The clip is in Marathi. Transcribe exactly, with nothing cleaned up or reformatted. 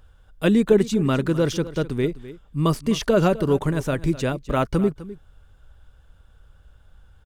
अलीकडची मार्गदर्शक तत्त्वे मस्तिष्काघात रोखण्यासाठीच्या प्राथमिक